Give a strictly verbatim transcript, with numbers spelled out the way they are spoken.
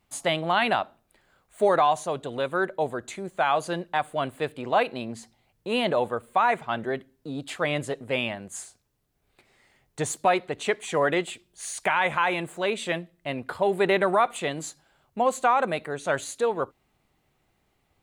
Mustang lineup. Ford also delivered over two thousand F one fifty Lightnings and over five hundred E-Transit vans. Despite the chip shortage, sky-high inflation, and COVID interruptions, most automakers are still reporting